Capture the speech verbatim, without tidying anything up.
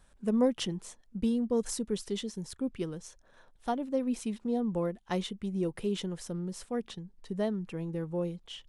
The merchants, being both superstitious and scrupulous, thought if they received me on board I should be the occasion of some misfortune to them during their voyage.